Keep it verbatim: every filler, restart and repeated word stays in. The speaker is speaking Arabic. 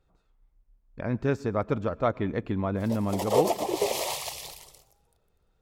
يعني انت هسه اذا ترجع تاكل الاكل مال هنا مال قبل